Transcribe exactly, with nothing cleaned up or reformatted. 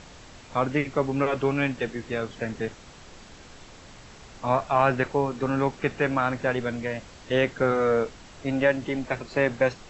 हार्दिक और बुमराह दोनों ने डेब्यू किया उस टाइम पे। और आज देखो दोनों लोग कितने महान खिलाड़ी बन गए। एक इंडियन टीम का सबसे बेस्ट